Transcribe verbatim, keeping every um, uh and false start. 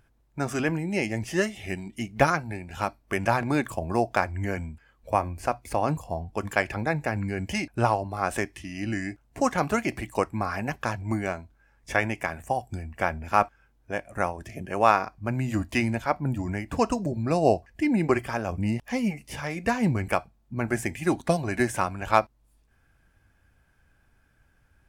หนังสือเล่มนี้เนี่ยยังชี้ให้เห็นอีกด้านหนึ่งนะครับเป็นด้านมืดของโลกการเงินความซับซ้อนของกลไกทางด้านการเงินที่เหล่ามหาเศรษฐีหรือผู้ทำธุรกิจผิดกฎหมายนักการเมืองใช้ในการฟอกเงินกันนะครับและเราจะเห็นได้ว่ามันมีอยู่จริงนะครับมันอยู่ในทั่วทุกมุมโลกที่มีบริการเหล่านี้ให้ใช้ได้เหมือนกับมันเป็นสิ่งที่ถูกต้องเลยด้วยซ้ำนะครับ